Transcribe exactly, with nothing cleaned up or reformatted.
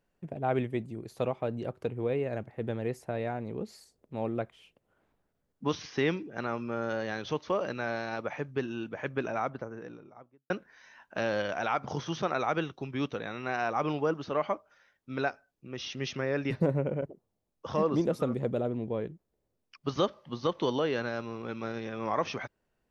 في العاب الفيديو الصراحه دي اكتر هوايه انا بحب امارسها، يعني بص ما اقولكش. بص سيم انا م- يعني صدفه انا بحب ال... بحب الالعاب بتاعت الالعاب جدا. آه، العاب خصوصا العاب الكمبيوتر، يعني انا العاب الموبايل بصراحه م- لا مش مش ميال ليها خالص. مين اصلا بيحب العاب الموبايل؟ بالظبط بالظبط والله انا ما ما- يعني ما اعرفش.